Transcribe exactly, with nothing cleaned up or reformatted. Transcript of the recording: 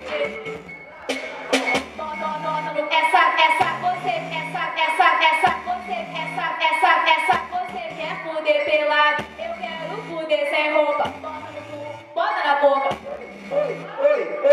Essa, essa, você, essa, essa, essa, você, essa, essa, essa, você quer fuder pelado? Eu quero fuder sem roupa. Bota no cu, bota na boca.